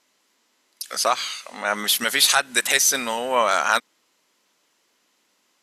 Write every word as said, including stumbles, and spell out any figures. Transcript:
صح، ما مش مفيش حد تحس ان هو